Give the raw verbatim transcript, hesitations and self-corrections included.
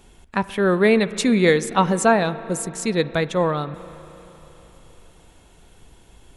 After a reign of two years, Ahaziah was succeeded by Joram.